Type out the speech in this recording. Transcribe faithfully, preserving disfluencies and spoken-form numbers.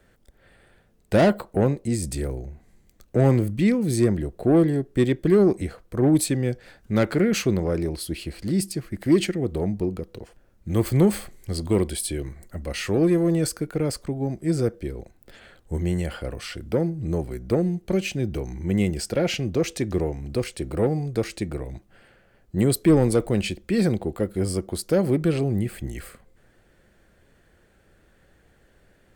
Так он и сделал. Он вбил в землю колью, переплел их прутьями, на крышу навалил сухих листьев, и к вечеру дом был готов. Нуф-Нуф с гордостью обошел его несколько раз кругом и запел. «У меня хороший дом, новый дом, прочный дом. Мне не страшен дождь и гром, дождь и гром, дождь и гром». Не успел он закончить песенку, как из-за куста выбежал Ниф-Ниф.